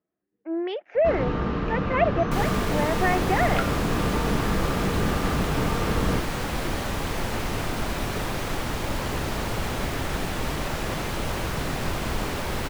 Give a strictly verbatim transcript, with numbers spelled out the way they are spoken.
Me too. I try to get points wherever I go.